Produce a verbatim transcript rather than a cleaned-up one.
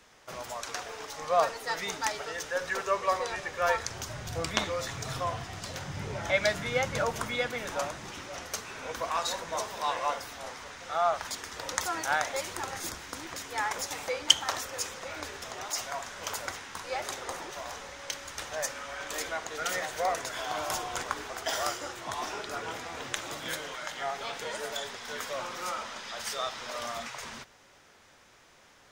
Voor wat? Voor wie? Dat duurt ook lang om die te krijgen. Voor wie? Hé, hey, met wie heb je, over wie heb je het dan? Over Askeman. Ah, Rad. Ah. Ik kan het hey. Ja, het is geen benen, maar het is benen. Wie heb je het ook? Nee, ik ben nog eens warm. Ja, dat is